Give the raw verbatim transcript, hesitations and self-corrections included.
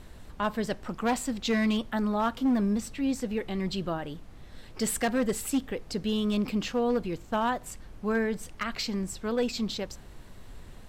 offers a progressive journey unlocking the mysteries of your energy body. Discover the secret to being in control of your thoughts, words, actions, relationships,